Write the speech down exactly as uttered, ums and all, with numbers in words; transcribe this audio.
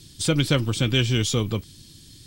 seventy-seven percent this year. So the